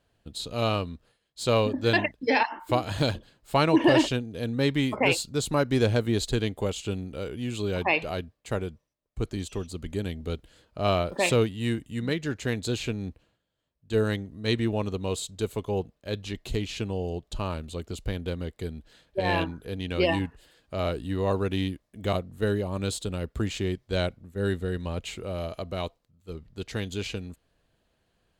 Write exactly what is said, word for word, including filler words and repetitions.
Um, so then yeah. fi- final question, and maybe okay. this, this might be the heaviest hitting question. Uh, usually I, okay. I try to put these towards the beginning, but, uh, okay. so you, you made your transition during maybe one of the most difficult educational times, like this pandemic, and, yeah. and, and, you know, yeah. you, uh, you already got very honest, and I appreciate that very, very much, uh, about the, the transition